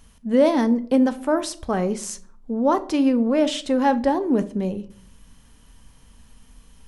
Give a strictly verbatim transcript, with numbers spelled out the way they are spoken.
Then, in the first place, what do you wish to have done with me?